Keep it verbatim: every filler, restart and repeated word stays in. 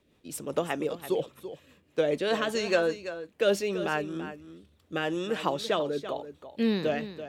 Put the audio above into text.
什么都还没有做。对，就是它是一个个性蛮蛮好笑的狗。嗯，对对。